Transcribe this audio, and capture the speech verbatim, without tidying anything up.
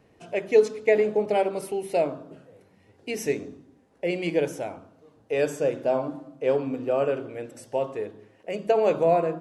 Aqueles que querem encontrar uma solução. E sim, a imigração. Esse, então, é o melhor argumento que se pode ter. Então agora